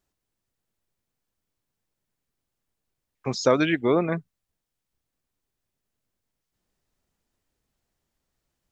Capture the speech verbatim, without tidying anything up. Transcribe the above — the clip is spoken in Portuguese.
Com saldo de gol, né?